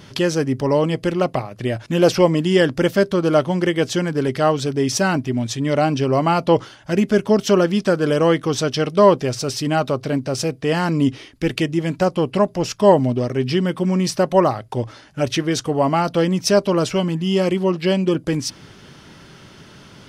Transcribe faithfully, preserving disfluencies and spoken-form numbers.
Chiesa di Polonia per la Patria. Nella sua omelia il prefetto della Congregazione delle Cause dei Santi, Monsignor Angelo Amato, ha ripercorso la vita dell'eroico sacerdote assassinato a trentasette anni perché è diventato troppo scomodo al regime comunista polacco. L'arcivescovo Amato ha iniziato la sua omelia rivolgendo il pensiero